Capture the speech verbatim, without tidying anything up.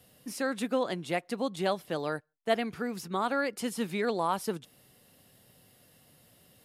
Surgical injectable gel filler that improves moderate to severe loss of